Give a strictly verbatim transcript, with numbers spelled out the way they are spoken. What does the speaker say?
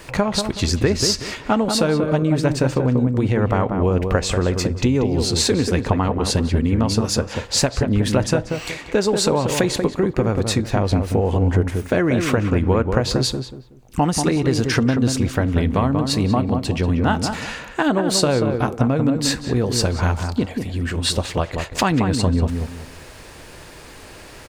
Cast, which is this, and also a newsletter for when we hear about WordPress related deals. As soon as they come out, we'll send you an email, so that's a separate newsletter. There's also our Facebook group of over two thousand four hundred very friendly WordPressers. Honestly, it is a tremendously friendly environment, so you might want to join that. And also, at the moment, we also have, you know, the usual stuff like finding us on your